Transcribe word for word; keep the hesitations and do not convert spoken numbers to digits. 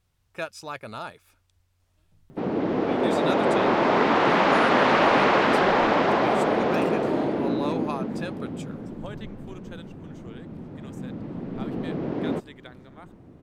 Cuts like a knife. Here's another tip. Be sure to bake it on a low hot temperature. Zum heutigen Foto-Challenge unschuldig, innocent, habe ich mir ganz viele Gedanken gemacht.